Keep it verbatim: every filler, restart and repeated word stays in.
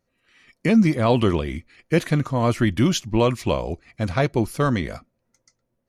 In the elderly, it can cause reduced blood flow and hypothermia.